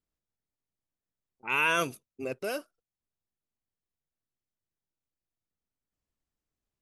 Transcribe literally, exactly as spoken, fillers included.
Ah, ¿neta?